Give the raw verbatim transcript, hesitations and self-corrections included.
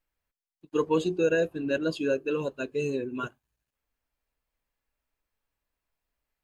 Su propósito era defender la ciudad de los ataques desde el mar.